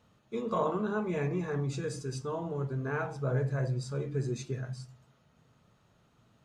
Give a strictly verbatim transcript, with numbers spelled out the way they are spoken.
این قانون هم یعنی همیشه استثنا و مورد نقض برای تجویزهای پزشکی هست.